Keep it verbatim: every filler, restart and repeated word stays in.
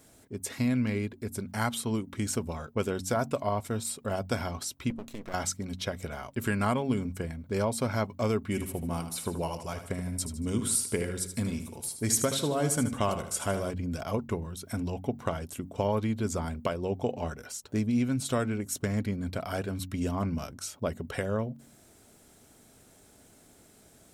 It's handmade. It's an absolute piece of art. Whether it's at the office or at the house, people keep asking to check it out. If you're not a loon fan, they also have other beautiful mugs for wildlife fans of moose, bears, and eagles. They specialize in products highlighting the outdoors and local pride through quality design by local artists. They've even started expanding into items beyond mugs, like apparel,